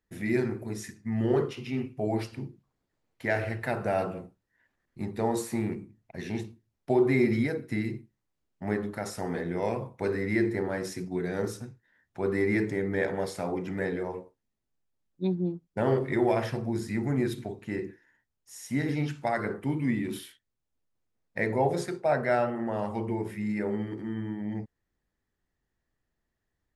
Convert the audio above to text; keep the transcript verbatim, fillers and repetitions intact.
governo com esse monte de imposto que é arrecadado. Então, assim, a gente poderia ter uma educação melhor, poderia ter mais segurança, poderia ter me- uma saúde melhor. Uhum. Então, eu acho abusivo nisso, porque se a gente paga tudo isso, é igual você pagar numa rodovia um, um